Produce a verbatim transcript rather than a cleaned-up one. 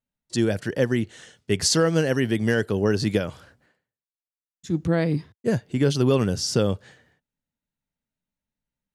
do after every big sermon, every big miracle? Where does he go? To pray. Yeah, he goes to the wilderness. So